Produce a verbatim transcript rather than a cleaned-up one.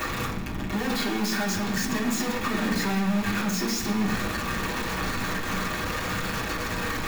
Portuguese has an extensive product range consisting